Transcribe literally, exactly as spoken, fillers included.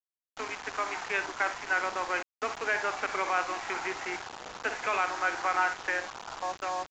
Wicekomiskiej Edukacji Narodowej, do którego przeprowadzą się dzieci przedszkola numer dwanaście do